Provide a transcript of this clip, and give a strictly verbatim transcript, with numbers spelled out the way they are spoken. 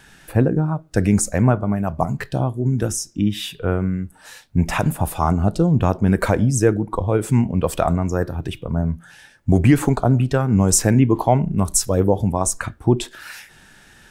Fälle gehabt. Da ging es einmal bei meiner Bank darum, dass ich ähm, ein T A N-Verfahren hatte und da hat mir eine K I sehr gut geholfen und auf der anderen Seite hatte ich bei meinem Mobilfunkanbieter ein neues Handy bekommen. Nach zwei Wochen war es kaputt.